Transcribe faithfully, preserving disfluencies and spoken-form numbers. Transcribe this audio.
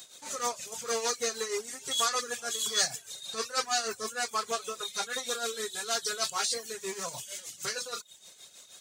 ಒಬ್ರು ಹೋಗಿ ಅಲ್ಲಿ ಈ ರೀತಿ ಮಾಡೋದ್ರಿಂದ ನಿಮ್ಗೆ ತೊಂದರೆ ತೊಂದರೆ ಮಾಡಬಾರ್ದು. ನಮ್ಮ ಕನ್ನಡಿಗರಲ್ಲಿ ನೆಲ ಜಲ ಭಾಷೆಯಲ್ಲಿ ನೀವು ಬೆಳೆದು